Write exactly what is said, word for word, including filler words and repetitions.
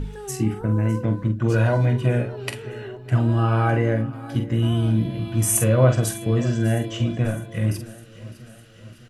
específica, né? Então, pintura realmente é, é uma área que tem pincel, essas coisas, né? Tinta é